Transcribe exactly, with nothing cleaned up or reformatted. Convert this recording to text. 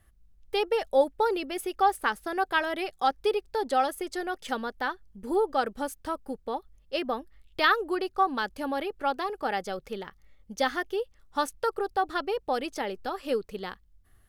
ତେବେ ଔପନିବେଶିକ ଶାସନ କାଳରେ ଅତିରିକ୍ତ ଜଳସେଚନ କ୍ଷମତା ଭୂଗର୍ଭସ୍ଥ କୂପ ଏବଂ ଟ୍ୟାଙ୍କ୍‌ଗୁଡ଼ିକ ମାଧ୍ୟମରେ ପ୍ରଦାନ କରାଯାଉଥିଲା, ଯାହାକି ହସ୍ତକୃତ ଭାବେ ପରିଚାଳିତ ହେଉଥିଲା ।